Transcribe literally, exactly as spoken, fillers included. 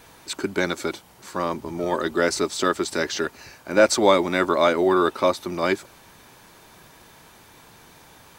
this could benefit from a more aggressive surface texture, and that's why whenever I order a custom knife,